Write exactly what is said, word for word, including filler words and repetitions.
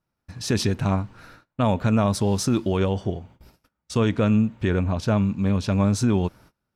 谢谢他让我看到说是我有火，所以跟别人好像没有相关，是我